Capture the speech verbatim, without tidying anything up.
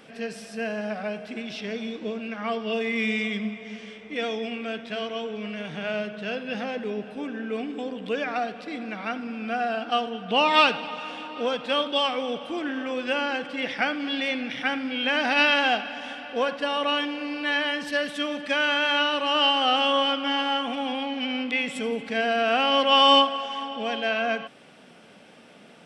الساعة شيء عظيم يوم ترونها تذهل كل مرضعة عما أرضعت وتضع كل ذات حمل حملها وترى الناس سكارى وما هم بسكارى ولا